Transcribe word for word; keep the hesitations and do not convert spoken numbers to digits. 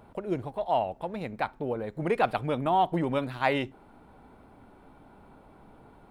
คนอื่นเขาก็ออกเขาไม่เห็นกักตัวเลยกูไม่ได้กลับจากเมืองนอกกูอยู่เมืองไทย